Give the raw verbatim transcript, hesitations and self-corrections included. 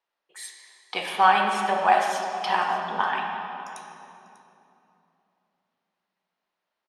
defines the west town line.